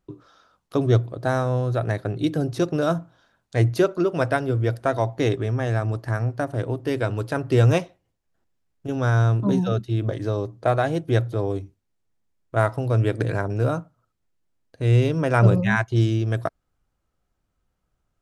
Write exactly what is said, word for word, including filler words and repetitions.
Công việc của tao dạo này còn ít hơn trước nữa. Ngày trước lúc mà tao nhiều việc tao có kể với mày là một tháng tao phải o tê cả một trăm tiếng ấy. Nhưng mà Ừ. bây giờ thì bảy giờ tao đã hết việc rồi và không còn việc để làm nữa. Thế mày làm ở Ừ. nhà thì mày quản